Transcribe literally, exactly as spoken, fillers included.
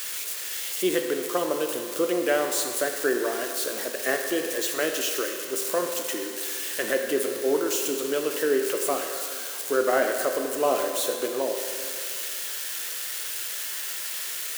He had been prominent in putting down some factory riots and had acted as magistrate with promptitude and had given orders to the military to fire, whereby a couple of lives had been lost.